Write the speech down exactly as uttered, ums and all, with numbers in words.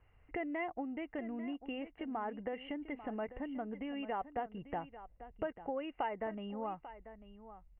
कन्नै उंदे कानूनी केस च मार्गदर्शन ते समर्थन मंगदे होई राबता कीता, पर कोई फायदा नहीं हुआ।